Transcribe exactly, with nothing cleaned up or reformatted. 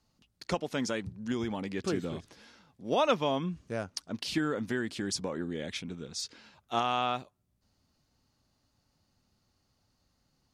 A couple things I really want to get please, to, though. Please. One of them, yeah. I'm cur- I'm very curious about your reaction to this. Uh,